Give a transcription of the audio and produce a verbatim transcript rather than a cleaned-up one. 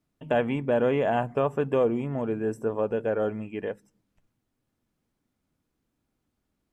قوی برای اهداف دارویی مورد استفاده قرار میگرفت.